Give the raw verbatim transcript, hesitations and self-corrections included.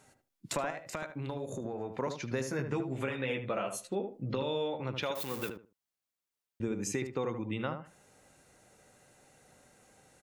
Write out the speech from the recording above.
Това е, това е много хубав въпрос. Чудесен е. Дълго време е братство. До началото на деветдесет и втора година